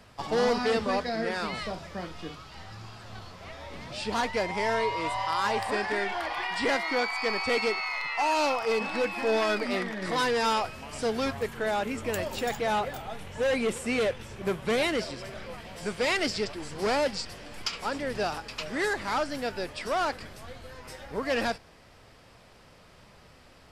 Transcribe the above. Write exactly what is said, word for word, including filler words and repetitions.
Hold oh, him up now. Shotgun Harry is eye-centered. Jeff Cook's going to take it all in good form and climb out, salute the crowd. He's going to check out. There you see it. The van is just, the van is just wedged under the rear housing of the truck. We're going to have